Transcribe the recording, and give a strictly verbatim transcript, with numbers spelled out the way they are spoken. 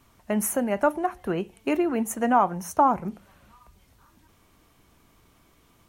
Yn syniad ofnadwy i rywun sydd yn ofn storm.